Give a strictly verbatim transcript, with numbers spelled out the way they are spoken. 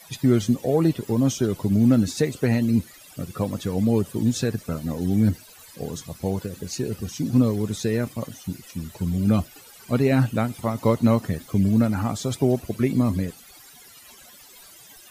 Styrelsen årligt undersøger kommunernes sagsbehandling, når det kommer til området for udsatte børn og unge. Årets rapport er baseret på syv hundrede og otte sager fra syvogtyve kommuner. Og det er langt fra godt nok, at kommunerne har så store problemer med